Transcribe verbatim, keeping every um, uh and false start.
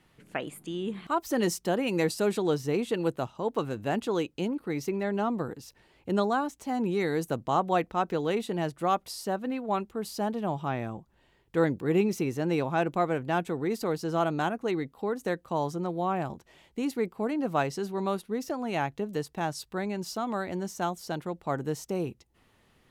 feisty. Hobson is studying their socialization with the hope of eventually increasing their numbers. In the last ten years, the bobwhite population has dropped seventy-one percent in Ohio. During breeding season, the Ohio Department of Natural Resources automatically records their calls in the wild. These recording devices were most recently active this past spring and summer in the south central part of the state.